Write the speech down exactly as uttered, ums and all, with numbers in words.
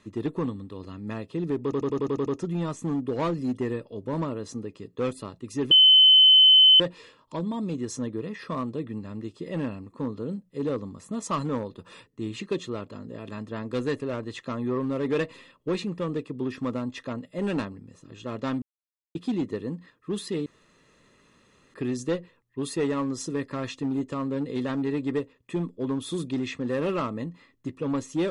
lideri konumunda olan Merkel ve Batı dünyasının doğal lideri Obama arasındaki dört saatlik zirve ve Alman medyasına göre şu anda gündemdeki en önemli konuların ele alınmasına sahne oldu. Değişik açılardan değerlendiren gazetelerde çıkan yorumlara göre Washington'daki buluşmadan çıkan en önemli mesajlardan iki liderin Rusya'yı krizde Rusya yanlısı ve karşıtı militanların eylemleri gibi tüm olumsuz gelişmelere rağmen diplomasiye